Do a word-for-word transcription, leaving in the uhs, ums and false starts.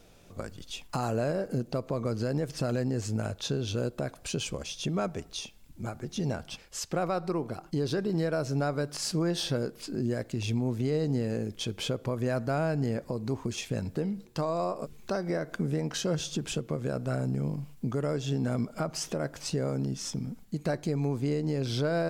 pogodzić. Ale to pogodzenie wcale nie znaczy, że tak w przyszłości ma być. Ma być inaczej. Sprawa druga. Jeżeli nieraz nawet słyszę jakieś mówienie czy przepowiadanie o Duchu Świętym, to tak jak w większości przepowiadaniu grozi nam abstrakcjonizm i takie mówienie, że